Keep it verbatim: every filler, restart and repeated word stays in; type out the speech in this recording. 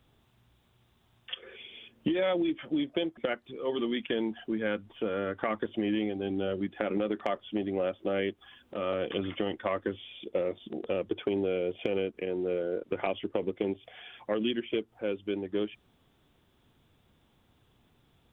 Yeah, we've we've been, in fact, over the weekend we had a caucus meeting, and then uh, we'd had another caucus meeting last night uh, as a joint caucus uh, uh, between the Senate and the, the House Republicans. Our leadership has been negotiating